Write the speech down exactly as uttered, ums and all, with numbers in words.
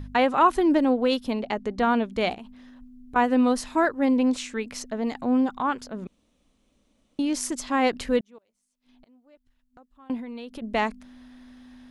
I have often been awakened at the dawn of day by the most heart-rending shrieks of an own aunt of mine. He used to tie up to a joist and whip upon her naked back